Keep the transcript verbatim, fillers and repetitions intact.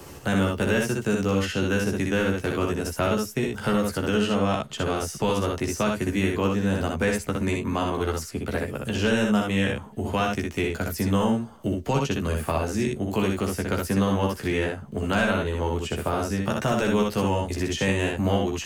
Naime, od pedesete do šezdeset devete godine starosti Hrvatska država će vas pozvati svake dvije godine na besplatni mamografski pregled. Želja nam je uhvatiti karcinom u početnoj fazi. Ukoliko se karcinom otkrije u najranijoj mogućoj fazi, pa tada je gotovo izlječenje moguće.